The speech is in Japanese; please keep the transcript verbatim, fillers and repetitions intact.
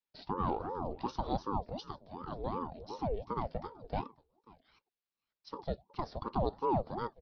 一人は手探そうとしたっていうのは実際にいただけたので、それで、じゃあそこで終わってるのかなっ